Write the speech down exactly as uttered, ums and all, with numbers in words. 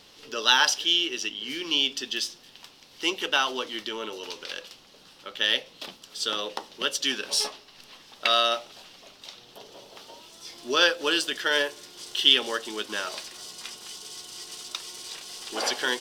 The last key is that you need to just think about what you're doing a little bit. Okay? So let's do this. Uh, what what is the current key I'm working with now? What's the current